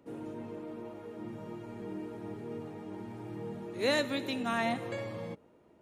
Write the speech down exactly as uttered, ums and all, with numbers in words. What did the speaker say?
Everything I am.